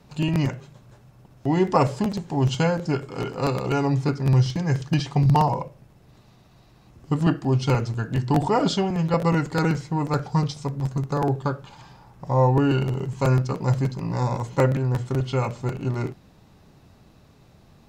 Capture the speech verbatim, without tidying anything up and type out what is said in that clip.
Genial. Вы, по сути, получаете рядом с этим мужчиной слишком мало. Вы получаете каких-то ухаживаний, которые, скорее всего, закончатся после того, как а, вы станете относительно стабильно встречаться или